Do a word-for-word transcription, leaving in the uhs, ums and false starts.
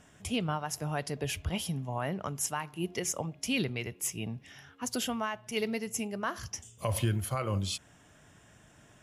Thema, was wir heute besprechen wollen. Und zwar geht es um Telemedizin. Hast du schon mal Telemedizin gemacht? Auf jeden Fall. Und ich